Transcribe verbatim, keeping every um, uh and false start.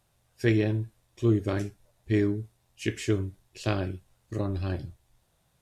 ffeuen, clwyfau, puw, sipsiwn, llai, fron haul